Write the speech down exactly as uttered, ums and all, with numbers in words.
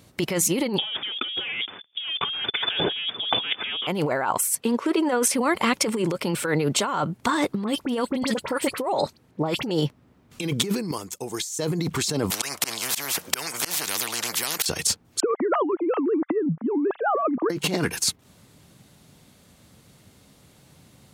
because you didn't anywhere else, including those who aren't actively looking for a new job, but might be open to the perfect role, like me. In a given month, over seventy percent of LinkedIn users don't visit other leading job sites. So if you're not looking on LinkedIn, you'll miss out on great candidates.